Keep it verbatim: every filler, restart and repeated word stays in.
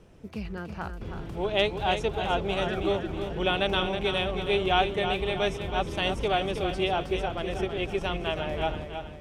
कहना था। वो एक ऐसे आदमी है जिनको भुलाना नामुमकिन है, उनके याद करने के लिए बस आप साइंस के बारे में सोचिए, आपके सामने सिर्फ एक ही सामने आएगा।